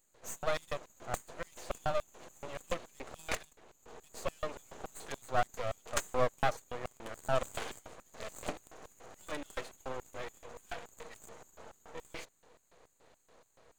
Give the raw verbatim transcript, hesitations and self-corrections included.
slate it. Uh, it's very solid. When you put it behind it, it sounds and of course feels like a, a Pro possibly on your auto. Really nice tool made for that.